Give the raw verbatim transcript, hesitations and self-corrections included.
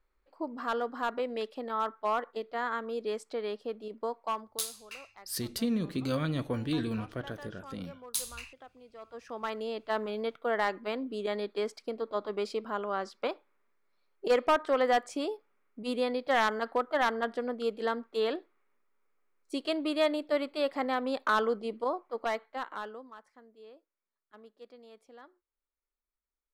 খুব ভালোভাবে মেখে নেওয়ার পর এটা আমি রেস্টে রেখে দিব কম করে হলো sitini ukigawanya kwa mbili unapata thelathini. মুরগির মাংসটা আপনি যত সময় নিয়ে এটা ম্যারিনেট করে রাখবেন বিরিয়ানির টেস্ট কিন্তু তত বেশি ভালো আসবে। এরপর চলে যাচ্ছি বিরিয়ানিটা রান্না করতে। রান্নার জন্য দিয়ে দিলাম তেল। চিকেন বিরিয়ানি তৈরিতে এখানে আমি আলু দিব, তো কয়েকটা আলু মাঝখান দিয়ে আমি কেটে নিয়েছিলাম।